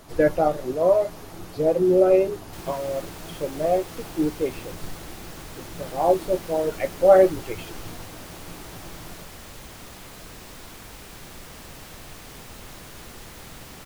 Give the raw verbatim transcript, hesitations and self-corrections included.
that are not germline or somatic mutations. They are also called acquired mutations.